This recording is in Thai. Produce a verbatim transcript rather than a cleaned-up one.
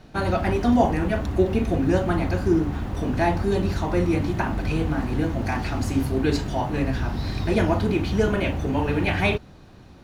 อะไรก็อันนี้ต้องบอกเลยว่าเนี่ยกลุ่มที่ผมเลือกมาเนี่ยก็คือผมได้เพื่อนที่เขาไปเรียนที่ต่างประเทศมาในเรื่องของการทำซีฟู้ดโดยเฉพาะเลยนะครับและอย่างวัตถุดิบที่เลือกมาเนี่ยผมบอกเลยว่าเนี่ยให้